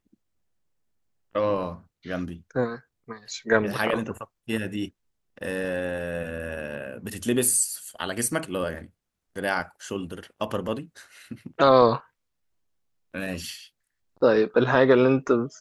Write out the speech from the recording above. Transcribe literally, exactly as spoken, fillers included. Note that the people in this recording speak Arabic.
اه جنبي. تمام ماشي جنبك الحاجة اللي اهو. انت بتفكر فيها دي آه بتتلبس على جسمك، اللي هو يعني دراعك، شولدر، ابر بودي. اه. ماشي. طيب الحاجة اللي انت